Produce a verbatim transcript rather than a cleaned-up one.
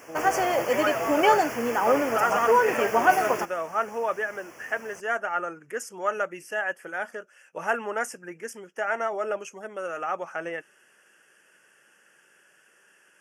사실 애들이 보면은 돈이 나오는 거잖아. 후원이 되고 하는 거잖아. وهل هو بيعمل حمل زيادة على الجسم ولا بيساعد في الآخر؟ وهل مناسب للجسم بتاعنا ولا مش مهم نلعبه حاليا؟